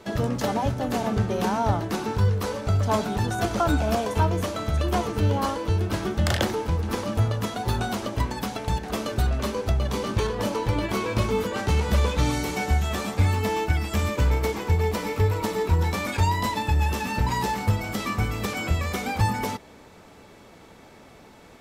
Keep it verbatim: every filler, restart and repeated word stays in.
지금 전화했던 사람인데요. 저 리뷰 쓸 건데 서비스 챙겨주세요.